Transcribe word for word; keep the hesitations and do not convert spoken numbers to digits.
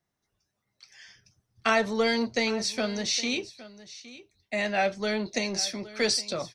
I've learned things from the sheep, and I've learned things from Crystal.